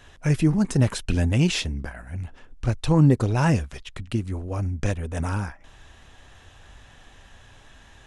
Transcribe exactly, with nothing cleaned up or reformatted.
If you want an explanation, Baron, Platon Nikolaevich could give you one better than I.